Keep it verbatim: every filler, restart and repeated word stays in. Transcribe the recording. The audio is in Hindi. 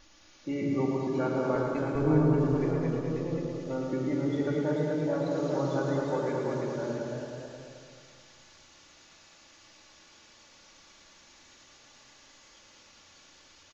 एक लोगों से ज़्यादा बाँट के हम लोग अ, क्योंकि मुझे लगता है कि आजकल बहुत ज़्यादा इम्पोर्टेंट हो चुका है।